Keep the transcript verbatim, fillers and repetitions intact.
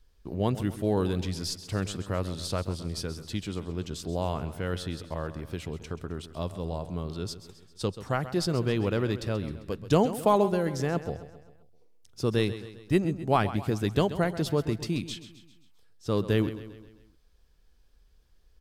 one through four, then Jesus turns to the crowds of disciples and he says, the teachers of religious law and Pharisees are the official interpreters of the law of Moses. So practice and obey whatever they tell you, but don't follow their example. So they didn't, why? Because they don't practice what they teach. So they